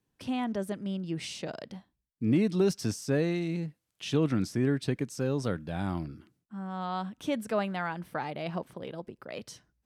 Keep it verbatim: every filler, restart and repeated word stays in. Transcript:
can doesn't mean you should. Needless to say, children's theater ticket sales are down. Uh, kids going there on Friday. Hopefully it'll be great.